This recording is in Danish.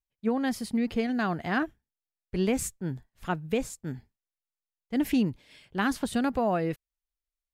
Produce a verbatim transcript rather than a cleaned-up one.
Jonas' nye kælenavn er Blæsten fra Vesten. Den er fin. Lars fra Sønderborg,